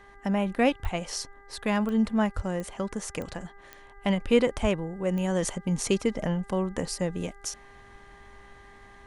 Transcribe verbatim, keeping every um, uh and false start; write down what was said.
I made great pace, scrambled into my clothes helter-skelter, and appeared at table when the others had been seated and unfolded their serviettes.